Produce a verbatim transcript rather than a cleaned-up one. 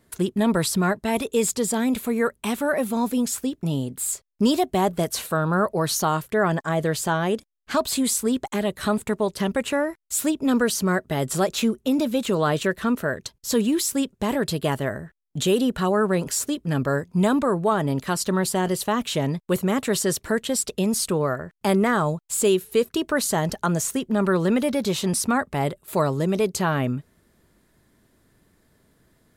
Sleep Number Smart Bed is designed for your ever-evolving sleep needs. Need a bed that's firmer or softer on either side? Helps you sleep at a comfortable temperature? Sleep Number Smart Beds let you individualize your comfort, so you sleep better together. J D Power ranks Sleep Number number one in customer satisfaction with mattresses purchased in-store. And now, save fifty percent on the Sleep Number Limited Edition Smart Bed for a limited time.